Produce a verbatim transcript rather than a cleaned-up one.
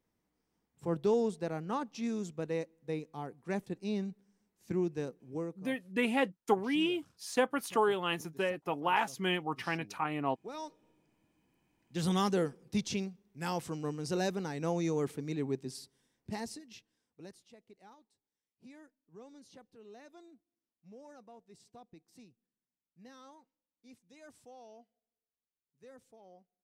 For those that are not Jews, but they, they are grafted in through the work of They had three separate storylines that they, at the last minute were trying to tie in all. Well, there's another teaching now from Romans eleven. I know you are familiar with this passage, but let's check it out. Here, Romans chapter eleven, more about this topic. See, now, if therefore, therefore,